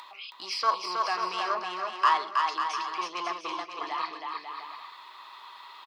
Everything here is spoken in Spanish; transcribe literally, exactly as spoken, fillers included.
hizo un cameo al principio de la película.